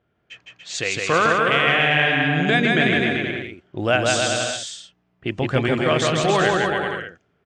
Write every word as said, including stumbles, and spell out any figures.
safer, and many, many, many less people coming across the border.